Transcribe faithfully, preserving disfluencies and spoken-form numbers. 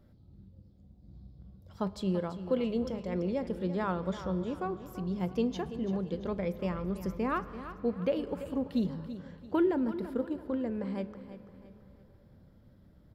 خطيرة. كل اللي انت هتعمليه هتفرديها على بشرة نظيفة وتسيبيها تنشف لمدة ربع ساعة نص ساعة، وابدأي افركيها. كل ما تفركي كل ما هت